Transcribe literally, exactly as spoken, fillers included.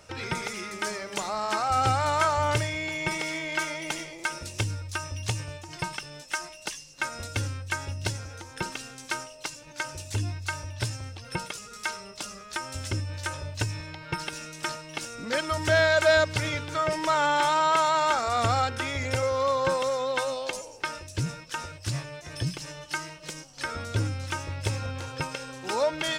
ਮੈਨੂੰ ਮੇਰੇ ਪ੍ਰੀਤਮਾ ਜੀਓ ਉਹ